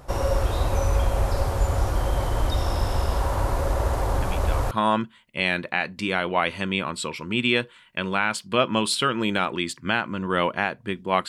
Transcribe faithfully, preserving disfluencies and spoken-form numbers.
and at D I Y Hemi on social media. And last but most certainly not least, Matt Monroe at Big Blocks